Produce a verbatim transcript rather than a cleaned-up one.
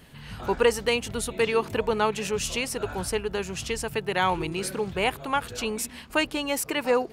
O presidente do Superior Tribunal de Justiça e do Conselho da Justiça Federal, ministro Humberto Martins, foi quem escreveu